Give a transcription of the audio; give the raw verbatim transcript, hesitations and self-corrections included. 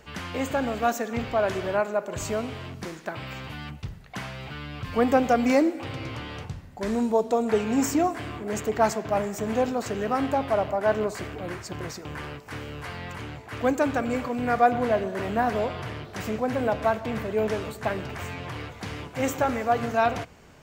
Esta nos va a servir para liberar la presión del tanque. Cuentan también con un botón de inicio, en este caso para encenderlo se levanta, para apagarlo se, se presiona. Cuentan también con una válvula de drenado que se encuentra en la parte inferior de los tanques. Esta me va a ayudar